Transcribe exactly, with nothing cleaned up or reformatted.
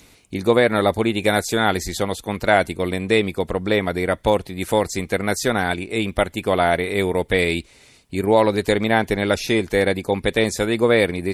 Il governo e la politica nazionale si sono scontrati con l'endemico problema dei rapporti di forze internazionali e in particolare europei. Il ruolo determinante nella scelta era di competenza dei governi,